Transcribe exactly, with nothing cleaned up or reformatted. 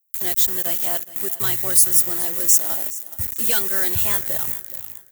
connection that I had with my horses when I was uh, younger and had them.